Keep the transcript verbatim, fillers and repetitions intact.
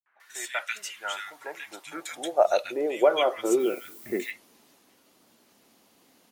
C'est parti d'un complexe de deux tours appelé Walwynpeuse.